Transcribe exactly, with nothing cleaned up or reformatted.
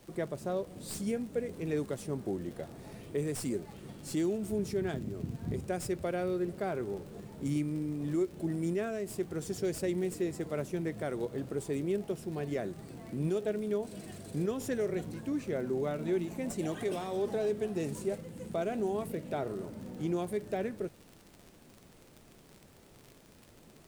Lo que ha pasado siempre en la educación pública. Es decir, si un funcionario está separado del cargo y culminada ese proceso de seis meses de separación de cargo, el procedimiento sumarial no terminó, no se lo restituye al lugar de origen, sino que va a otra dependencia para no afectarlo y no afectar el proceso.